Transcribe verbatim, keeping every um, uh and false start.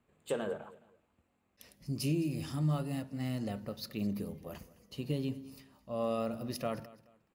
चलें ज़रा जी, हम आ गए अपने लैपटॉप स्क्रीन के ऊपर। ठीक है जी, और अभी स्टार्ट